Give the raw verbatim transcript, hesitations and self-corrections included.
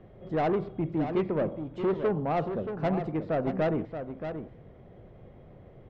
चालीस PP kit व छह सौ मास्क खंड चिकित्सा अधिकारी